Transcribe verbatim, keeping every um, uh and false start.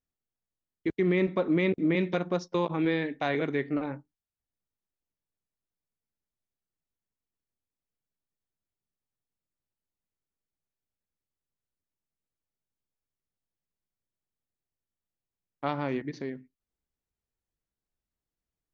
क्योंकि मेन पर, main main purpose तो हमें टाइगर देखना है। हाँ हाँ, ये भी सही है।